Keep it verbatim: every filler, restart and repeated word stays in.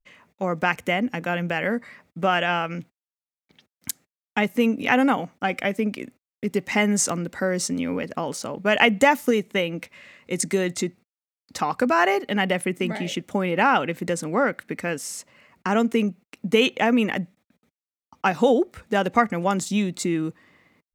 or back then I gotten better. But um, I think, I don't know, like I think it, it depends on the person you're with also. But I definitely think it's good to talk about it. And I definitely think right. you should point it out if it doesn't work, because I don't think they, I mean, I, I hope the other partner wants you to